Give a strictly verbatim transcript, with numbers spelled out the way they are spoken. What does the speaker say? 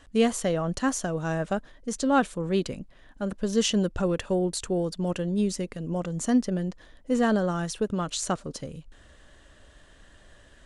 The essay on Tasso, however, is delightful reading, and the position the poet holds towards modern music and modern sentiment is analysed with much subtlety.